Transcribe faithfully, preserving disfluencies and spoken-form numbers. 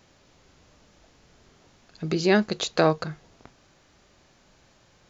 обезьянка читалка